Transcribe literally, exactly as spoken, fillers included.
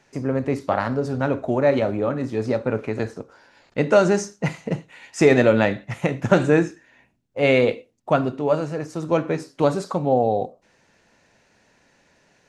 simplemente disparándose, una locura y aviones. Yo decía, pero ¿qué es esto? Entonces, sí, en el online. Entonces, eh, cuando tú vas a hacer estos golpes, tú haces como